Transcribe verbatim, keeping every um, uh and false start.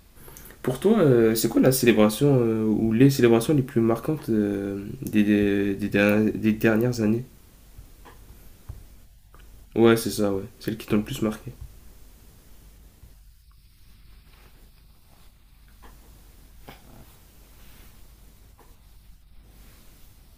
Pour toi, euh, c'est quoi la célébration euh, ou les célébrations les plus marquantes euh, des, des, des derni- des dernières années? Ouais, c'est ça, ouais. Celles qui t'ont le plus marqué.